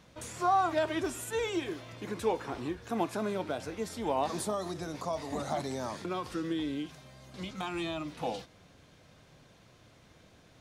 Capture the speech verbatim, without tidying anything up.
So happy to see you. You can talk, can't you? Come on, tell me you're better. Yes, you are. I'm sorry we didn't call, but we're hiding out. Not for me. Meet Marianne and Paul.